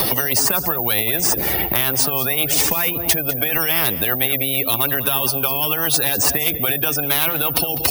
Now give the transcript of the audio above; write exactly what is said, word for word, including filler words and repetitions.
very separate ways, and so they fight to the bitter end. There may be one hundred thousand dollars at stake, but it doesn't matter. They'll pull